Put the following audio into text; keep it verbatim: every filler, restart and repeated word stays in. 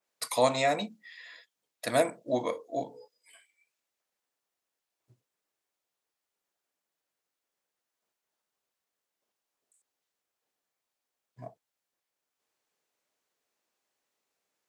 إتقان يعني، تمام، وب و